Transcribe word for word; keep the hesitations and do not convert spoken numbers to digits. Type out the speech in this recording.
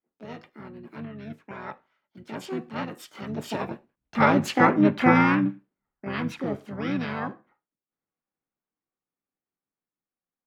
bit on an underneath route, and just like that, it's ten to seven. Tide's starting to turn. Rams go three and out.